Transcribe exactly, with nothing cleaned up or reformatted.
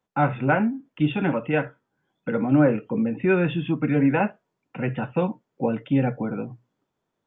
Arslan quiso negociar, pero Manuel, convencido de su superioridad, rechazó cualquier acuerdo.